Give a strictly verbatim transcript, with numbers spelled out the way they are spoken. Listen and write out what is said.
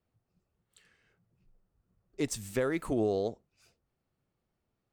It's very cool.